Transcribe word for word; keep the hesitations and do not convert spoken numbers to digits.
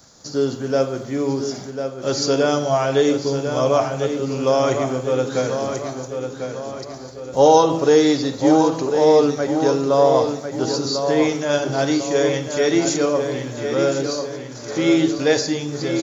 Sisters, beloved youth, Assalamu alaikum wa rahmatullahi wa barakatuh. All praise is due to Almighty Allah, the sustainer, nourisher and cherisher of the universe. Peace, blessings and